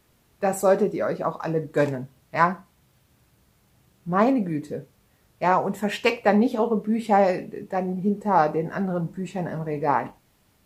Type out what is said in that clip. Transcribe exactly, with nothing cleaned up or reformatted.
das solltet ihr euch auch alle gönnen, ja. Meine Güte. Ja, und versteckt dann nicht eure Bücher dann hinter den anderen Büchern im Regal.